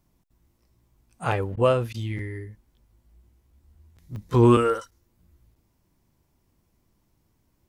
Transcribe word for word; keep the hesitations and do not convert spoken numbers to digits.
I love you. Blah.